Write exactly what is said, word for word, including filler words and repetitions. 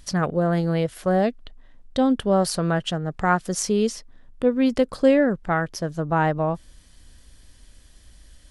Let's not willingly afflict. Don't dwell so much on the prophecies, but read the clearer parts of the Bible.